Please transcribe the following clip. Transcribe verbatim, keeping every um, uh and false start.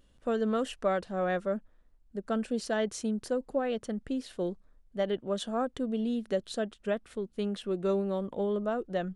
For the most part, however, the countryside seemed so quiet and peaceful that it was hard to believe that such dreadful things were going on all about them.